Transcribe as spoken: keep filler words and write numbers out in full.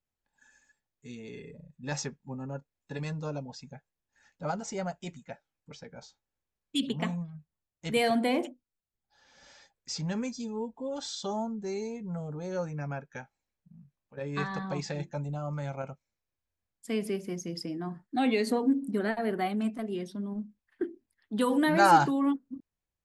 Eh, le hace un honor tremendo a la música. La banda se llama Épica, por si acaso. Típica. Muy ¿De épica. dónde es? Si no me equivoco, son de Noruega o Dinamarca. Por ahí de estos Ah, países ok. escandinavos medio raros. Sí, sí, sí, sí, sí, no. No, yo eso, yo la verdad de metal y eso no. Yo una vez sí Nada. tuve